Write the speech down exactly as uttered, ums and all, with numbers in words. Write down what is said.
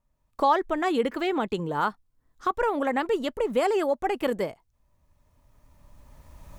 கால் பண்ணா எடுக்கவே மாட்டீங்களா? அப்புறம் உங்கள நம்பி எப்படி வேலைய ஒப்படைக்கிறது?